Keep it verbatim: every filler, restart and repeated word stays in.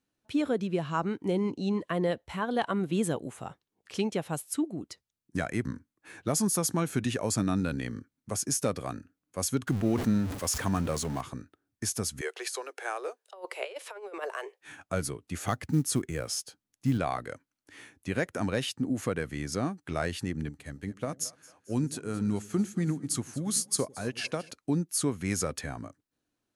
Piere, die wir haben, nennen ihn eine Perle am Weserufer. Klingt ja fast zu gut. Ja, eben. Lass uns das mal für dich auseinandernehmen. Was ist da dran? Was wird geboten? Was kann man da so machen? Ist das wirklich so eine Perle? Okay, fangen wir mal an. Also, die Fakten zuerst. Die Lage. Direkt am rechten Ufer der Weser, gleich neben dem Campingplatz und äh, nur fünf Minuten zu Fuß zur Altstadt und zur Wesertherme.